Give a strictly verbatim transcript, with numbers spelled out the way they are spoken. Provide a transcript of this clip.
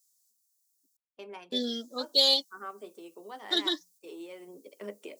Em làm cho chị Ừm, ô hết, kê. còn hông thì chị cũng có thể là chị, ờ, ờ, kiểu